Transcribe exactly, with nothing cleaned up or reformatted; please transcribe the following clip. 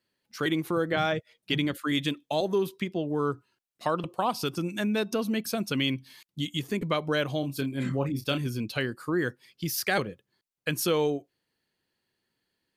trading for a guy, getting a free agent, all those people were part of the process. And, and that does make sense. I mean, you, you think about Brad Holmes and, and what he's done his entire career. He's scouted. And so